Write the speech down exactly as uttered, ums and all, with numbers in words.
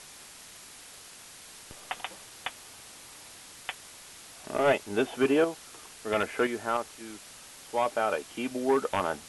Alright, in this video we're going to show you how to swap out a keyboard on a